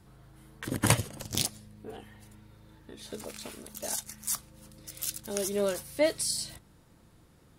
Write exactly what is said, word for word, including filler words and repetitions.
It should look something like that. I'll let you know what it fits.